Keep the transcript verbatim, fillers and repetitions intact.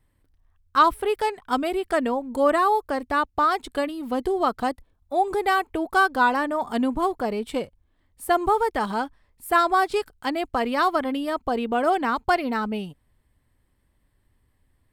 African અમેરિકનો ગોરાઓ કરતાં પાંચ ગણી વધુ વખત ઊંઘના ટૂંકા ગાળાનો અનુભવ કરે છે, સંભવતઃ સામાજિક અને પર્યાવરણીય પરિબળોના પરિણામે.